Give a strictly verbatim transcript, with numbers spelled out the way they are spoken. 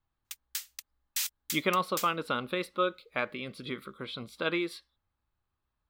You can also find us on Facebook at the Institute for Christian Studies.